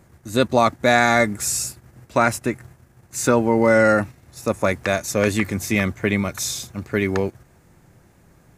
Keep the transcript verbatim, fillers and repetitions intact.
Ziploc bags, plastic silverware, stuff like that. So as you can see, I'm pretty much, I'm pretty woke.